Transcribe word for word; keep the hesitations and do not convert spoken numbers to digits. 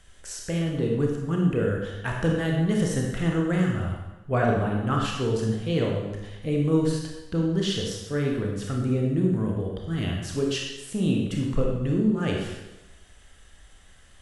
expanded with wonder at the magnificent panorama, while my nostrils inhaled a most delicious fragrance from the innumerable plants which seemed to put new life